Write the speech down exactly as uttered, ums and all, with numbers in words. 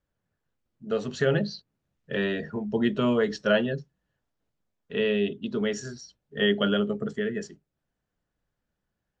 dos opciones eh, un poquito extrañas eh, y tú me dices eh, cuál de los dos prefieres y así.